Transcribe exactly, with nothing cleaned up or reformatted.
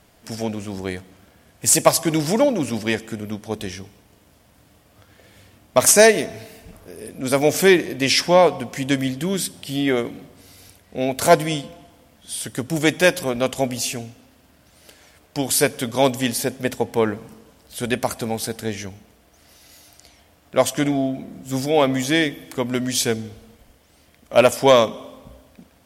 pouvons nous ouvrir. Et c'est parce que nous voulons nous ouvrir que nous nous protégeons. Marseille, nous avons fait des choix depuis deux mille douze qui euh, ont traduit ce que pouvait être notre ambition pour cette grande ville, cette métropole, ce département, cette région. Lorsque nous ouvrons un musée comme le MUSEM, à la fois